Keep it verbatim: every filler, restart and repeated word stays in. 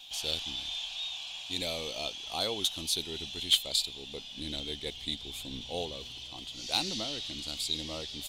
Certainly. You know, uh, I always consider it a British festival, but, you know, they get people from all over the continent, and Americans. I've seen American